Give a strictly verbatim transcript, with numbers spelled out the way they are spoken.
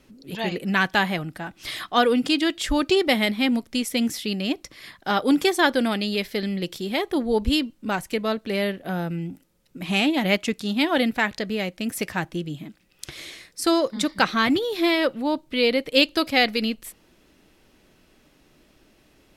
right. नाता है उनका। और उनकी जो छोटी बहन है मुक्ति सिंह श्रीनेत, उनके साथ उन्होंने ये फिल्म लिखी है, तो वो भी बास्केटबॉल प्लेयर हैं या रह चुकी हैं और इनफैक्ट अभी आई थिंक सिखाती भी हैं। सो so, जो कहानी है वो प्रेरित, एक तो खैर विनीत